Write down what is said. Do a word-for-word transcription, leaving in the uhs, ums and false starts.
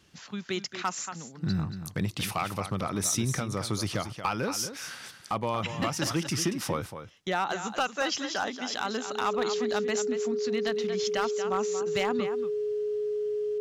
Frühbeetkasten unter. Mhm. Wenn ich dich frage, was man da alles ziehen kann, sagst du sicher alles. Aber was ist richtig sinnvoll? Ja, also ja, also tatsächlich eigentlich alles. Aber ich finde, am besten funktioniert natürlich das, was Wärme